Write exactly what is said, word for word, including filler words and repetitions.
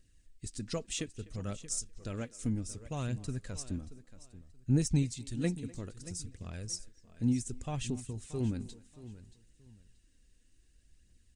is to drop ship the products direct from your supplier to the customer. And this needs you to link your products to suppliers and use the partial fulfillment.